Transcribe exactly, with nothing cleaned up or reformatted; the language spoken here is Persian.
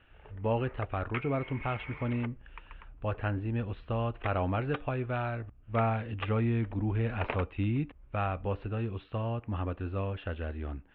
باغ تفرج رو براتون پخش میکنیم با تنظیم استاد فرامرز پایور و اجرای گروه اساتید و با صدای استاد محمد رضا شجریان.